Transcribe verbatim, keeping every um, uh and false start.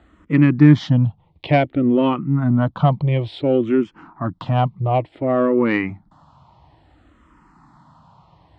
In addition, Captain Lawton and a company of soldiers are camped not far away.